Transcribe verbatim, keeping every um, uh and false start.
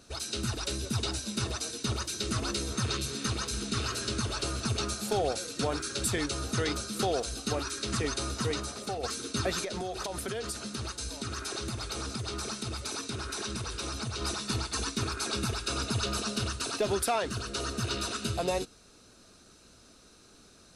Four, one, two, three, four, one, two, three, four. As you get more confident, double time, and then